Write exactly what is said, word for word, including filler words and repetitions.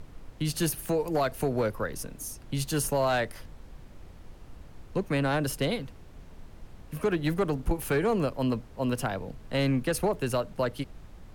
He's just for like for work reasons. He's just like, look, man, I understand. You've got to you've got to put food on the on the on the table, and guess what? There's a, like you,